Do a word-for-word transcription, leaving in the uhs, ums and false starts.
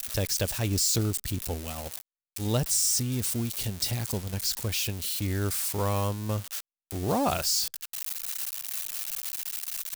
context of how you serve people well. Let's see if we can tackle the next question here from Russ.